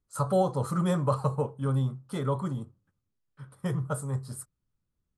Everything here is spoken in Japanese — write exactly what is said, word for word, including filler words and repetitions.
サポートフルメンバーをよにん、計ろくにん、年末年始